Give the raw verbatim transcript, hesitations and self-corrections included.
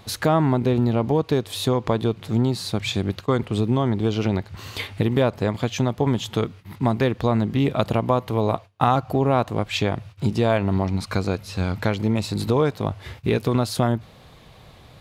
скам, модель не работает, все пойдет вниз вообще. Биткоин to the дно, медвежий рынок. Ребята, я вам хочу напомнить, что модель плана B отрабатывала аккурат вообще, идеально, можно сказать, каждый месяц до этого. И это у нас с вами